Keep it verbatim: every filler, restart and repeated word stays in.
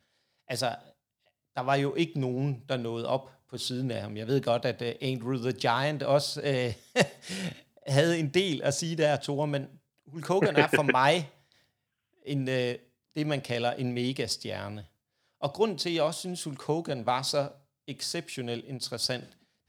Altså, der var jo ikke nogen, der nåede op på siden af ham. Jeg ved godt, at uh, Andrew the Giant også uh, havde en del at sige der, Tore, men Hulk Hogan er for mig en, uh, det, man kalder en megastjerne. Og grunden til, at jeg også synes, Hulk Hogan var så exceptionelt interessant,